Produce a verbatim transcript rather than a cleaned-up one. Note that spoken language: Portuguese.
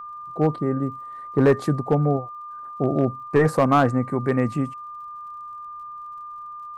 que ele, ele é tido como o, o personagem, né, que o Benedict